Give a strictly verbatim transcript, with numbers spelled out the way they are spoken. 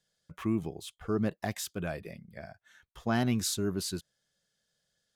approvals, permit expediting, uh, planning services.